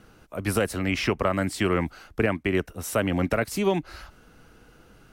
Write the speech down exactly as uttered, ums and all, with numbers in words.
обязательно еще проанонсируем прямо перед самим интерактивом.